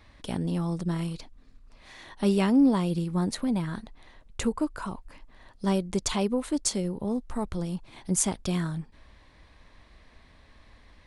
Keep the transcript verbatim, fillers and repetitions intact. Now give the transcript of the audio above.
and the old maid. A young lady once went out, took a cock, laid the table for two all properly, and sat down.